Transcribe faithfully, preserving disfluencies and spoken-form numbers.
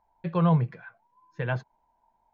económica, se las